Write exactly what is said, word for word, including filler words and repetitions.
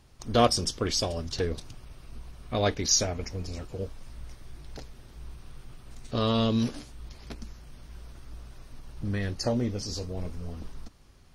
Datsun's pretty solid too. I like these Savage ones, those are cool. Um, man, tell me this is a one of one.